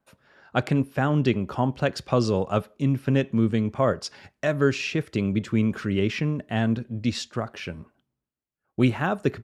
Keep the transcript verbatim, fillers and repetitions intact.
A confounding complex puzzle of infinite moving parts, ever shifting between creation and destruction. We have the